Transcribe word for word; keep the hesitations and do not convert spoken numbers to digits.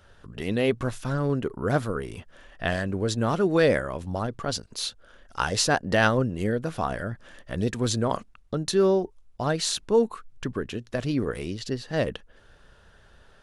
in a profound reverie, and was not aware of my presence. I sat down near the fire, and it was not until I spoke to Bridget that he raised his head.